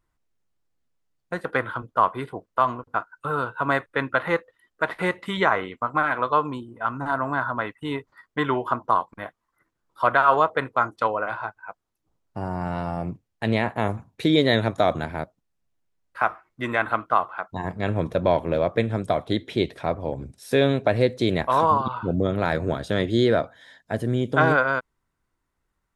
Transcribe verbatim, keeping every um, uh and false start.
น่าจะเป็นคำตอบที่ถูกต้องหรือเปล่าเออทำไมเป็นประเทศประเทศที่ใหญ่มากๆแล้วก็มีอำนาจมากๆทำไมพี่ไม่รู้คำตอบเนี่ยขอเดาว่าเป็นกวางโจวแล้วค่ะครับอ่าอันเนี้ยอ่ะพี่ยืนยันคำตอบนะครับครับยืนยันคำตอบครับนะงั้นผมจะบอกเลยว่าเป็นคำตอบที่ผิดครับผมซึ่งประเทศจีนเนี่ยอ๋อเขามีหัวเมืองหลายหัวใช่ไหมพี่แบบอาจจะมีตรเอองนี้ เออ